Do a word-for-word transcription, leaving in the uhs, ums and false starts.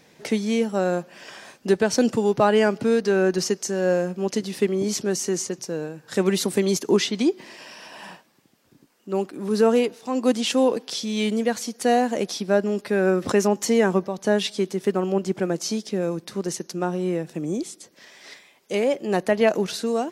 Accueillir euh, de personnes pour vous parler un peu de, de cette euh, montée du féminisme, c'est cette euh, révolution féministe au Chili. Donc, vous aurez Franck Gaudichaud qui est universitaire et qui va donc euh, présenter un reportage qui a été fait dans le monde diplomatique euh, autour de cette marée euh, féministe. Et Natalia Ursúa